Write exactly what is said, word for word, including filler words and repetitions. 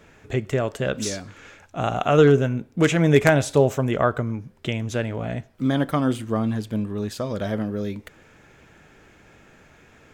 pigtail tips. Yeah. Uh, other than, which I mean, they kind of stole from the Arkham games anyway. Amanda Connor's run has been really solid. I haven't really